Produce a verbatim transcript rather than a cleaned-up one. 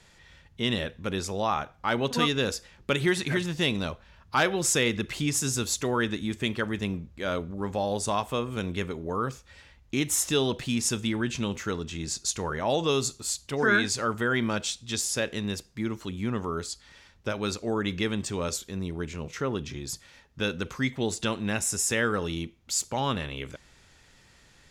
in it, but is a lot. I will tell well, you this. But here's here's the thing, though. I will say the pieces of story that you think everything uh, revolves off of and give it worth, it's still a piece of the original trilogy's story. All those stories sure. are very much just set in this beautiful universe that was already given to us in the original trilogies. The the prequels don't necessarily spawn any of that.